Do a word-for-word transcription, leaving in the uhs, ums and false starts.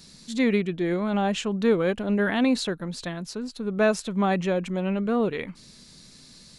duty to do, and I shall do it under any circumstances to the best of my judgment and ability.